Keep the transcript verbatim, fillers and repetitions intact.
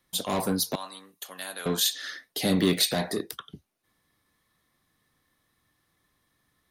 often spawning tornadoes can be expected.